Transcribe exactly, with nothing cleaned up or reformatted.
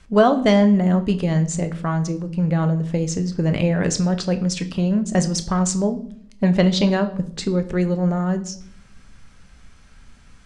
Well then, now begin, said Phronsie, looking down in the faces with an air as much like Mister King's as was possible, and finishing up with two or three little nods.